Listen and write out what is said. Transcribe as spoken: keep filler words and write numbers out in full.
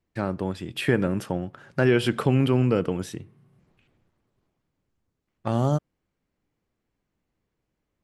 上的东西却能从，那就是空中的东西啊。